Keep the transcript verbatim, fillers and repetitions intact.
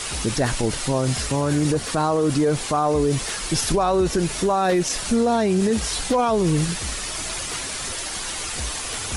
The dappled fawns fawning, the fallow deer following, the swallows and flies flying and swallowing.